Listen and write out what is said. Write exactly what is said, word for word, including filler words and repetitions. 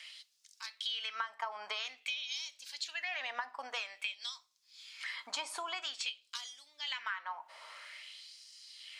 A chi le manca un dente? Eh, ti faccio vedere, mi manca un dente, no? Gesù le dice allunga la mano.